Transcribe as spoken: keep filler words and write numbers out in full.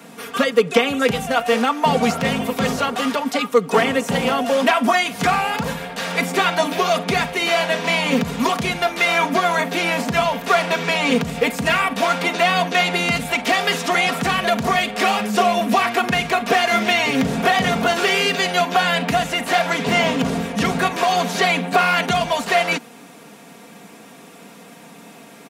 Play the game like it's nothing. I'm always thankful for something. Don't take for granted, stay humble. Now wake up! It's time to look at the enemy. Look in the mirror if he is no friend to me. It's not working out, maybe it's the chemistry. It's time to break up so I can make a better me. Better believe in your mind, cause it's everything. You can mold, shape, find almost anything.